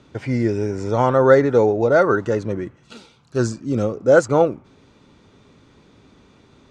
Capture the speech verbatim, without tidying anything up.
if he is exonerated or whatever the case may be. Because, you know, that's going